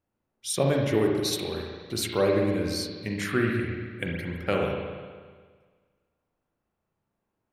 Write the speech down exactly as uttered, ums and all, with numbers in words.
Some enjoyed the story, describing it as intriguing and compelling.